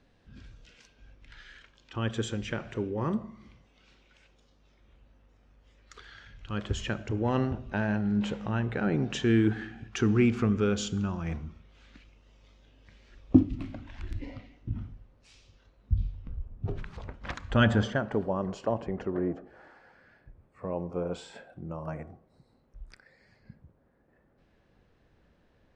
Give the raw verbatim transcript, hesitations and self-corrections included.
Titus and chapter one. Titus chapter one, and I'm going to, to read from verse nine. Titus chapter one, starting to read from verse nine.